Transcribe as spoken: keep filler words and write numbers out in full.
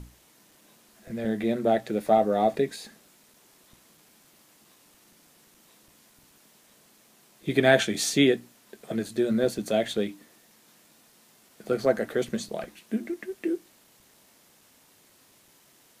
And there again, back to the fiber optics. You can actually see it when it's doing this. It's actually, it looks like a Christmas light.